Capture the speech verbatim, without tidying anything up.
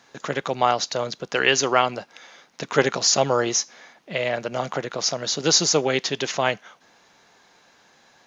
the critical milestones, but there is around the, the critical summaries and the non-critical summaries. So this is a way to define